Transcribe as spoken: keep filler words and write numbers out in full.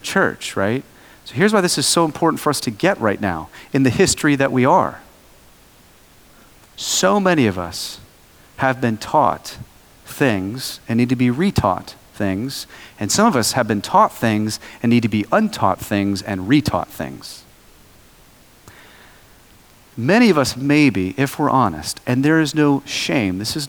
church, right? So here's why this is so important for us to get right now in the history that we are. So many of us have been taught things and need to be retaught things, and some of us have been taught things and need to be untaught things and retaught things. Many of us maybe, if we're honest, and there is no shame, this is